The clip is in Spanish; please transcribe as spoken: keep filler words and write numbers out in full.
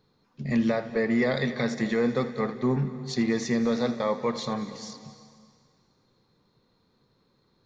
En Latveria, el castillo del Doctor Doom sigue siendo asaltado por zombis.